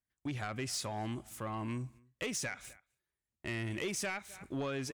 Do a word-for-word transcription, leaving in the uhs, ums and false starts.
we have a psalm from Asaph. And Asaph was